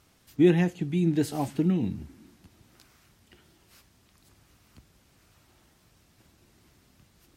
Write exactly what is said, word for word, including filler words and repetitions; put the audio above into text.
Where have you been this afternoon?